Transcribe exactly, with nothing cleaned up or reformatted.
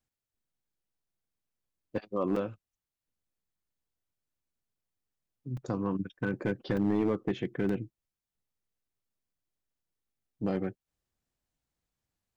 Eyvallah. Tamamdır kanka. Kendine iyi bak. Teşekkür ederim. Bay bay.